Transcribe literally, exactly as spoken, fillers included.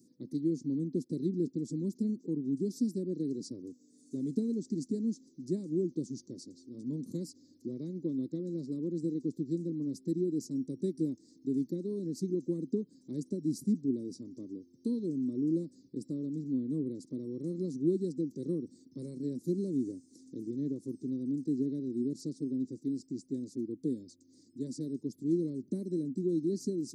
Aquellos momentos terribles, pero se muestran orgullosas de haber regresado. La mitad de los cristianos ya ha vuelto a sus casas. Las monjas lo harán cuando acaben las labores de reconstrucción del monasterio de Santa Tecla, dedicado en el siglo cuarto a esta discípula de San Pablo. Todo en Malula está ahora mismo en obras para borrar las huellas del terror, para rehacer la vida. El dinero, afortunadamente, llega de diversas organizaciones cristianas europeas. Ya se ha reconstruido el altar de la antigua iglesia del